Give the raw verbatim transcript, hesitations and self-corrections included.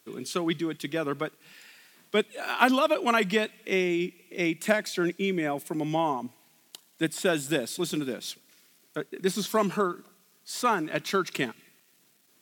And so we do it together. But but I love it when I get a, a text or an email from a mom that says this. Listen to this. This is from her son at church camp.